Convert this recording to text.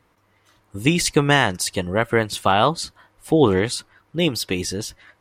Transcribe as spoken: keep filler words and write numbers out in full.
These commands can reference files, folders, namespaces,